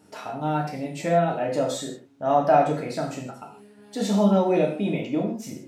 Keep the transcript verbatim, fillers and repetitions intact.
糖啊、甜甜圈啊来教室，然后大家就可以上去拿。这时候呢，为了避免拥挤，